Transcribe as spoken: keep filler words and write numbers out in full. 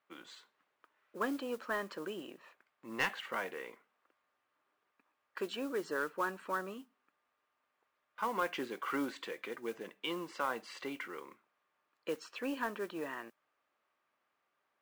When do you plan to leave? Next Friday. Could you reserve one for me? How much is a cruise ticket with an inside stateroom? It's three hundred yuan.